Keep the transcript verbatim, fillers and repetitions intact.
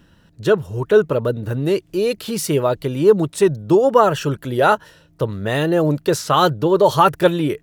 जब होटल प्रबंधन ने एक ही सेवा के लिए मुझसे दो बार शुल्क लिया तो मैंने उनके साथ दो दो हाथ कर लिए।